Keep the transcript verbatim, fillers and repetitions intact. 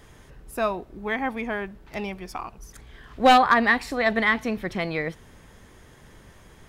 So where have we heard any of your songs? Well, I'm actually, I've been acting for ten years.